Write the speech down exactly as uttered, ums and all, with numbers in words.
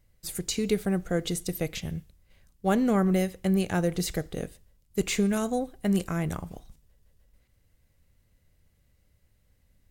for two different approaches to fiction, one normative and the other descriptive, the true novel and the I novel.